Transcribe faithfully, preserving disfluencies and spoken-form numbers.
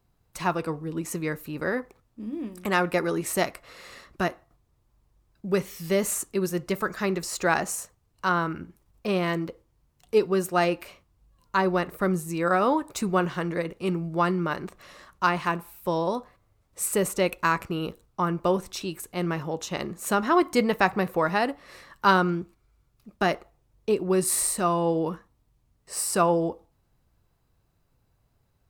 to have like a really severe fever mm. and I would get really sick. But with this, it was a different kind of stress. Um, and it was like I went from zero to one hundred in one month. I had full cystic acne on both cheeks and my whole chin. Somehow it didn't affect my forehead. Um, but it was so, so